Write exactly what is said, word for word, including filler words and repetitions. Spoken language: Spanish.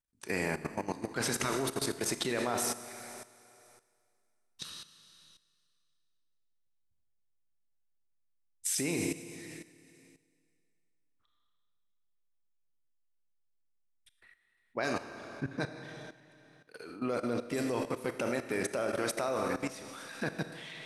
Eh, no, nunca se está a gusto, siempre se quiere más. Sí, bueno, lo, lo entiendo perfectamente. Está- yo he estado en el vicio.